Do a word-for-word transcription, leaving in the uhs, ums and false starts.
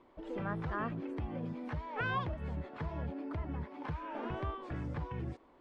しますか？はい。